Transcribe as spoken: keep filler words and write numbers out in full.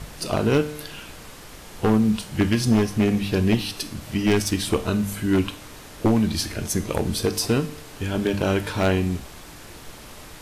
alle. Und wir wissen jetzt nämlich ja nicht, wie es sich so anfühlt ohne diese ganzen Glaubenssätze. Wir haben ja da kein